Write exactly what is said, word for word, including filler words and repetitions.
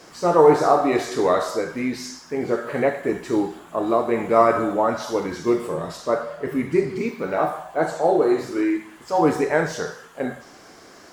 It's not always obvious to us that these things are connected to a loving God who wants what is good for us. But if we dig deep enough, that's always the, it's always the answer. And